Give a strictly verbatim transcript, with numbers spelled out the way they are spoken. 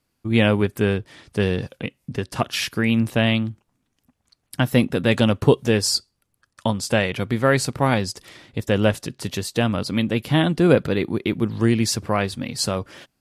you know, with the the the touch screen thing. I think that they're going to put this on stage. I'd be very surprised if they left it to just demos. I mean, they can do it, but it it would really surprise me. So